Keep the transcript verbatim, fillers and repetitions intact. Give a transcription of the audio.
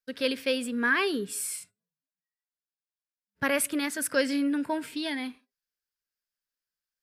do que ele fez e mais, parece que nessas coisas a gente não confia, né?